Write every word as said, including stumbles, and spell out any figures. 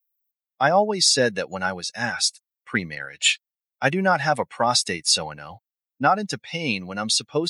I always said that when I was asked, pre-marriage, I do not have a prostate, so I know, not into pain when I'm supposed